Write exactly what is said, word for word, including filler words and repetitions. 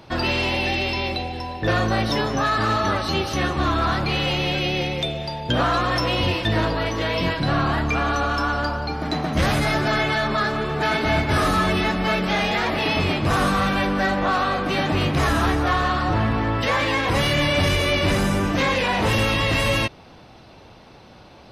तव शुभाशिष माने गाहे तव जय गाथा जनगण मंगलदायक जय हे भारत भाग्य विधाता जय हे जय हे।